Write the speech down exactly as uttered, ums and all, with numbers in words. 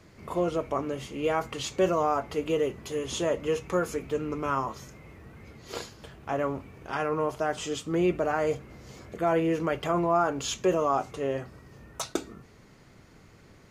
close up on this. You have to spit a lot to get it to set just perfect in the mouth. I don't I don't know if that's just me, but I, I gotta use my tongue a lot and spit a lot to